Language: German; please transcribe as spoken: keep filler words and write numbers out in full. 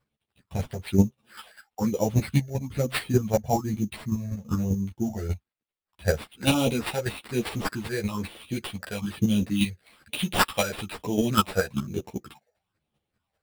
die Prestation. Und auf dem Spielbodenplatz hier in Sankt Pauli gibt es einen ähm, Google-Test. Ja, das habe ich letztens gesehen auf YouTube, da habe ich mir die Kiezstreife zu Corona-Zeiten angeguckt.